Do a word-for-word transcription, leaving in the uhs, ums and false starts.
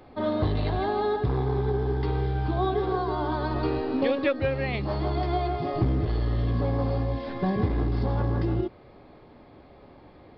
YouTube rin.